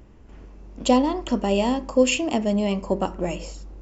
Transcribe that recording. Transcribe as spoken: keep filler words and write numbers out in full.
Jalan Kebaya Coldstream Avenue and Gombak Rise